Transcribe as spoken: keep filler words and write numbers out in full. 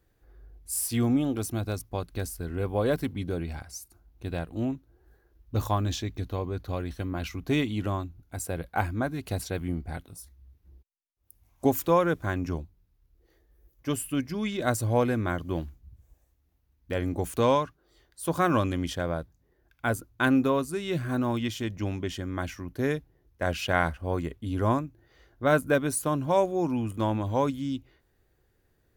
سیومین قسمت از پادکست روایت بیداری هست که در اون به خوانش کتاب تاریخ مشروطه ایران اثر احمد کسروی میپردازیم. گفتار پنجم، جستجویی از حال مردم. در این گفتار سخن رانده می شود از اندازه حنایش جنبش مشروطه در شهرهای ایران و از دبستانها و روزنامه‌هایی